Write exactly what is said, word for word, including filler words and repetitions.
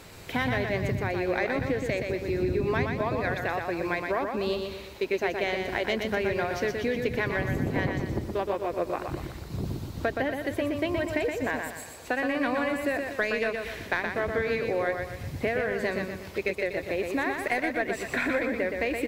can't identify you, I don't feel safe with you, you might bomb yourself or you might rob me because I can't identify you, no security cameras can't blah blah blah blah blah. But that's the same thing with face masks. Suddenly no one is afraid of bank robbery or terrorism because there's a face mask. Everybody's covering their faces